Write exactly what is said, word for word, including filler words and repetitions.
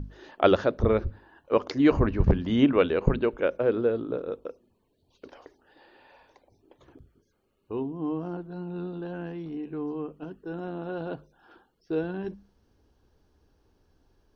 على خاطر وقت اللي يخرجوا في الليل ولا يخرجوا ك... ال... ال... وهذا الليل أتى